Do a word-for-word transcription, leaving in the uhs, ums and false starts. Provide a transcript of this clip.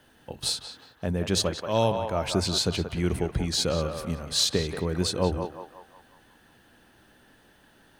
and they're just like, oh my gosh, this is such a beautiful piece of, you know, steak, or this, oh,